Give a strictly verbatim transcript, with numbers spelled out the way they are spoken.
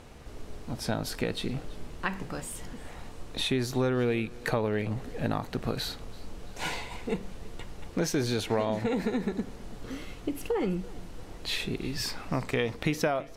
That sounds sketchy. Octopus. She's literally coloring an octopus. This is just wrong. It's fun. Jeez. Okay, peace out.